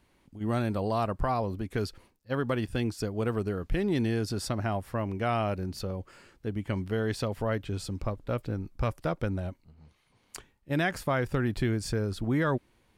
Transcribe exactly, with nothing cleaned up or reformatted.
we run into a lot of problems because everybody thinks that whatever their opinion is is somehow from God, and so they become very self-righteous and puffed up in puffed up in that. Mm-hmm. In Acts five thirty-two, it says, "We are